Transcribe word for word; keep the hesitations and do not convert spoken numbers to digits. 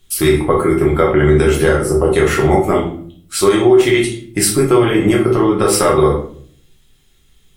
С покрытым каплями дождя запотевшим окнам, в свою очередь, испытывали некоторую досаду.